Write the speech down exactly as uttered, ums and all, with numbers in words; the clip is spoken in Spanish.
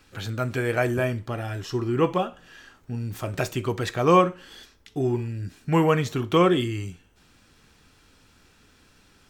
representante de Guideline para el sur de Europa, un fantástico pescador, un muy buen instructor y